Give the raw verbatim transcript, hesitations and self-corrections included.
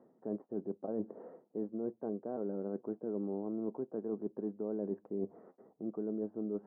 canchas de pádel. Es, no es tan caro, la verdad, cuesta como, a mí me cuesta creo que tres dólares, que en Colombia son dos